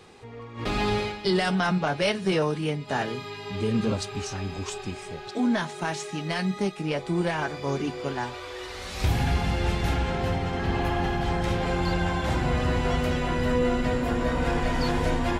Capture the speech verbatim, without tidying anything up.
La mamba verde oriental. Dendros pisangustices. Una fascinante criatura arborícola.